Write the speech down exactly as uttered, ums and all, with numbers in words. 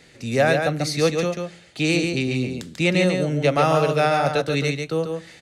actividad del C A M dieciocho que eh, tiene un llamado, ¿verdad?, a trato directo